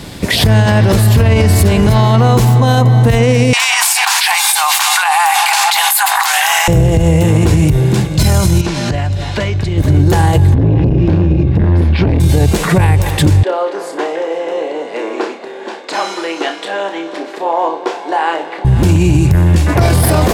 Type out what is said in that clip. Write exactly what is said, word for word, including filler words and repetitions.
Shadows tracing all of my pace, shades of black and tints of grey. Tell me that they didn't like me. Strain the crack to dull dismay, tumbling and turning to fall like me.